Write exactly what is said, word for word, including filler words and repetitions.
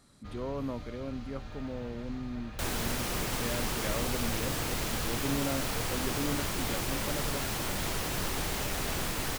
Yo no creo en Dios como un, como un que sea el creador del universo. Yo tengo una, o sea, yo tengo una explicación para la